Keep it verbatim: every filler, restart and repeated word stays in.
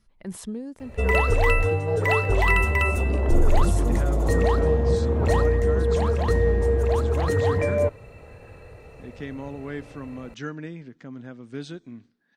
and smooth and perfect They came all the way from uh, Germany to come and have a visit, and